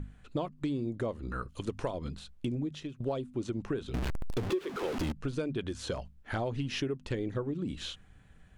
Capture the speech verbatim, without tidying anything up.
Not being governor of the province in which his wife was imprisoned, a difficulty presented itself how he should obtain her release.